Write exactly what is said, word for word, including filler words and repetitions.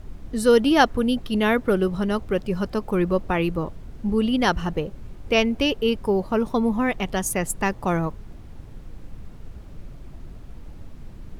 যদি আপুনি কিনাৰ প্ৰলোভনক প্ৰতিহত কৰিব পাৰিব বুলি নাভাবে, তেন্তে এই কৌশলসমূহৰ এটা চেষ্টা কৰক।